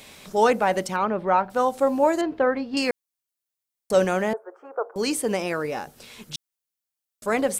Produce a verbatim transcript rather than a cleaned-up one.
Employed by the town of Rockville for more than thirty years, also known as the chief of police in the area. A friend of